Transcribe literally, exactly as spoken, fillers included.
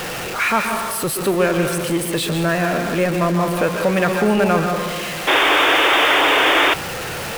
haft så stora livskriser som när jag blev mamma, för att kombinationen av